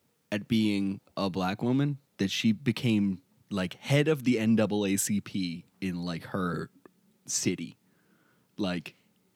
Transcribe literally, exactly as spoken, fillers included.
at being a black woman that she became like head of the N double A C P in like her city. Like